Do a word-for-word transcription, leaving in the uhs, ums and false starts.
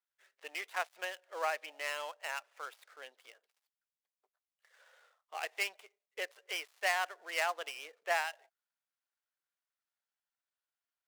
The New Testament arriving now at First Corinthians. I think it's a sad reality that